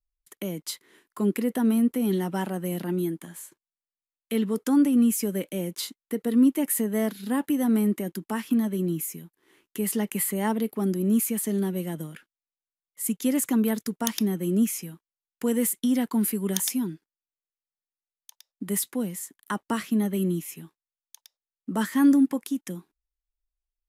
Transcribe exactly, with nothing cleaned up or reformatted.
Edge, concretamente en la barra de herramientas. El botón de inicio de Edge te permite acceder rápidamente a tu página de inicio, que es la que se abre cuando inicias el navegador. Si quieres cambiar tu página de inicio, puedes ir a Configuración. Después, a Página de inicio. Bajando un poquito,